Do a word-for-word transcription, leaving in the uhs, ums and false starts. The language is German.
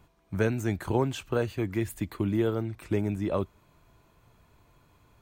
Wenn Synchronsprecher gestikulieren, klingen sie authentisch.